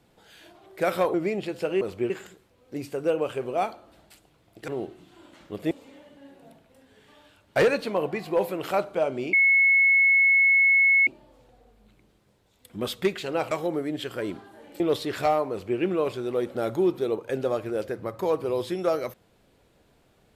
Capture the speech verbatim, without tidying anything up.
ככה הוא מבין שצריך להסביר להסתדר בחברה. אנחנו נותנים. הילד שמרביץ באופן חד פעמי, מספיק שאנחנו הוא מבין שחיים. אם לא שיחה, מסבירים לו שזה לא התנהגות, ולא, אין דבר כדי לתת מכות, ולא עושים דבר.